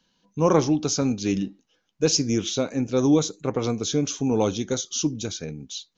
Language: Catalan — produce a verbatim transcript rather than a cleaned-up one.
No resulta senzill decidir-se entre dues representacions fonològiques subjacents.